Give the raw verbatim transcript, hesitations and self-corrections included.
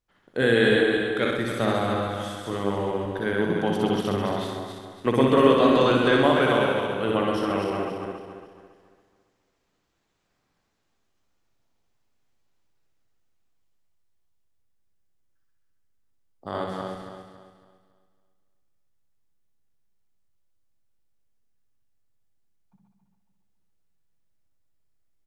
Eh, ¿qué artistas, bueno, qué grupos te gustan más? No controlo tanto del tema, pero igual no suena alguno. Ah,